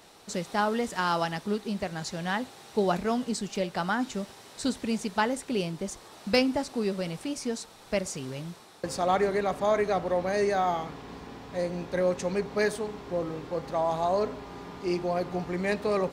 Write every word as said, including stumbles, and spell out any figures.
estables a Habana Club Internacional, Cubarrón y Suchel Camacho, sus principales clientes, ventas cuyos beneficios perciben. El salario aquí en la fábrica promedia entre ocho mil pesos por, por trabajador, y con el cumplimiento de los